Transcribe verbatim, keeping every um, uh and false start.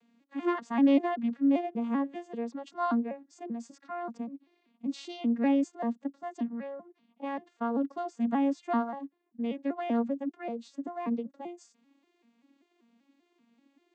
"Perhaps I may not be permitted to have visitors much longer," said Missus Carleton, and she and Grace left the pleasant room, and, followed closely by Estrella, made their way over the bridge to the landing place.